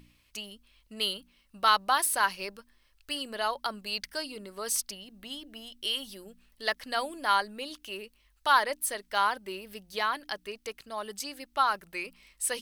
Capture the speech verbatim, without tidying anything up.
T ਨੇ ਬਾਬਾ ਸਾਹਿਬ Bhimrao Ambedkar university B B A you, Lucknow ਨਾਲ ਮਿਲ ਕੇ ਭਾਰਤ ਸਰਕਾਰ ਦੇ ਵਿਗਿਆਨ ਅਤੇ ਟੈਕਨੋਲੋਜੀ ਵਿਭਾਗ ਦੇ